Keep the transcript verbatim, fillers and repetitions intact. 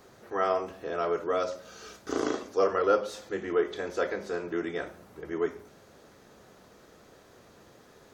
around, and I would rest, flutter my lips, maybe wait ten seconds and do it again. Maybe wait